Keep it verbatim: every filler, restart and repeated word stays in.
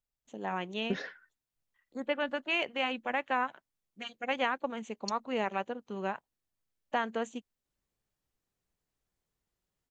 Se la bañé. Y te cuento que de ahí para acá, de ahí para allá, comencé como a cuidar la tortuga, tanto así